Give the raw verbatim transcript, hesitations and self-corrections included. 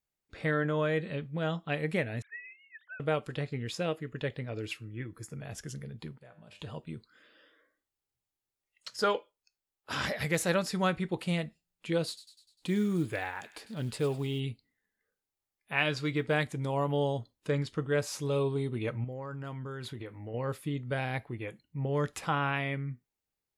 paranoid. Well, I, again, I about protecting yourself, you're protecting others from you, because the mask isn't going to do that much to help you. So I, I guess I don't see why people can't just do that until we, as we get back to normal, things progress slowly, we get more numbers, we get more feedback, we get more time